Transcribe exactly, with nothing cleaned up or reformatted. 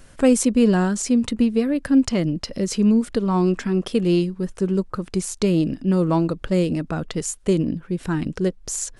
Fray Sibylla seemed to be very content as he moved along tranquilly with the look of disdain no longer playing about his thin, refined lips.